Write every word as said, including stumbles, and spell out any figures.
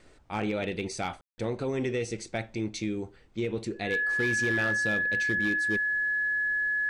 audio editing software. Don't go into this expecting to be able to edit crazy amounts of attributes with